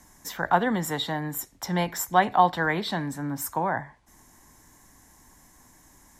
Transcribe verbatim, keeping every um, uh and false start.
for other musicians to make slight alterations in the score.